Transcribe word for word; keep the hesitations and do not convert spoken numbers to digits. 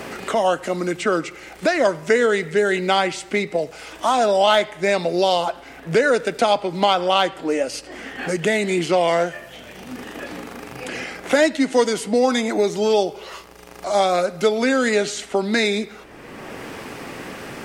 car coming to church. They are very, very nice people. I like them a lot. They're at the top of my like list. The Gainies are. Thank you for this morning. It was a little uh, delirious for me.